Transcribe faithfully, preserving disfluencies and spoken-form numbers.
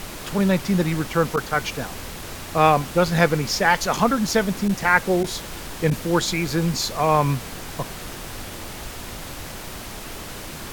twenty nineteen that he returned for a touchdown. Um, doesn't have any sacks. one hundred seventeen tackles in four seasons. Um,